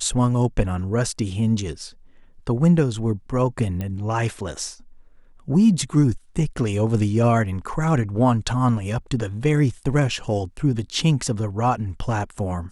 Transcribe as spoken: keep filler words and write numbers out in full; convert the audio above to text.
swung open on rusty hinges. The windows were broken and lifeless. Weeds grew thickly over the yard and crowded wantonly up to the very threshold through the chinks of the rotten platform.